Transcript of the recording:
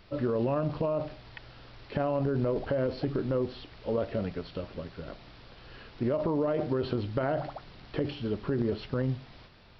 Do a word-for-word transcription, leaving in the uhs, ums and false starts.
your alarm clock, calendar, notepad, secret notes, all that kind of good stuff like that. The upper right where it says back takes you to the previous screen.